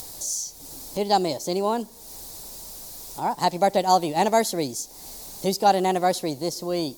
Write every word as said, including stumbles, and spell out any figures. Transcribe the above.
Who did I miss? Anyone? All right. Happy birthday to all of you. Anniversaries. Who's got an anniversary this week?